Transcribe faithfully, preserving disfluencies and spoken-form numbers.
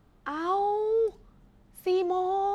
เอาสี่โมง